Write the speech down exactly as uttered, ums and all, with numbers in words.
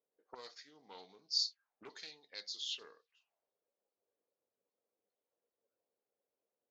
for a few moments looking at the third.